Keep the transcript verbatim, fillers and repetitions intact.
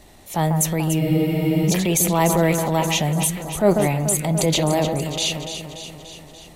Funds were used to increase library collections, programs, and digital outreach.